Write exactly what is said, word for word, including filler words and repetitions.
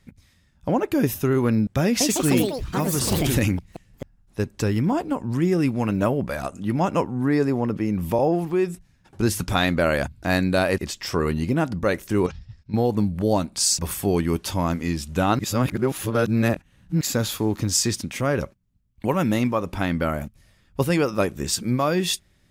I want to go through and basically cover something that uh, you might not really want to know about. You might not really want to be involved with, but it's the pain barrier. And uh, it, it's true, and you're going to have to break through it more than once before your time is done. So make it for that net successful, consistent trader. What do I mean by the pain barrier? Well, think about it like this. Most